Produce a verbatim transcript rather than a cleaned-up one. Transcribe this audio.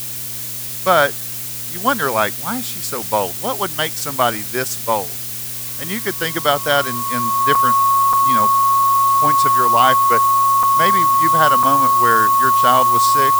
But you wonder, like, why is she so bold? What would make somebody this bold? And you could think about that in, in different, you know, points of your life, but maybe you've had a moment where your child was sick